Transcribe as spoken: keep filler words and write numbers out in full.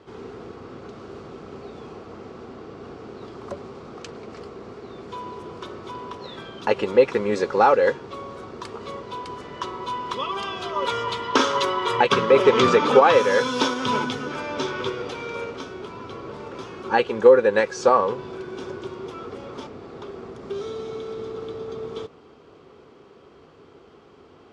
I can make the music louder. I can make the music quieter. I can go to the next song.